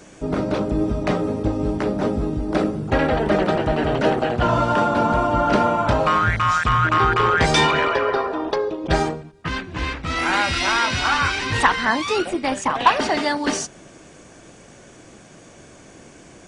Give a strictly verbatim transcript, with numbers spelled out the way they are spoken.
小唐这次的小帮手任务是